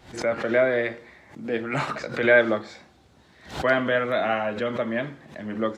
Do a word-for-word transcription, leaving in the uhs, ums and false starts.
Esa pelea de, de vlogs, pelea de vlogs. Pueden ver a John también en mi blog.